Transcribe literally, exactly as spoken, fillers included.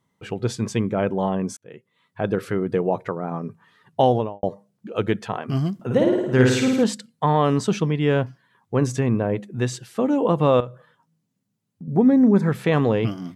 social distancing guidelines. They had their food. They walked around. All in all, a good time. Mm-hmm. Then there surfaced on social media Wednesday night this photo of a woman with her family mm-hmm.